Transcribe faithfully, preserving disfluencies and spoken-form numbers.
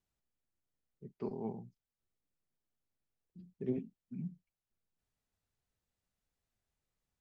Itu. Jadi, hmm,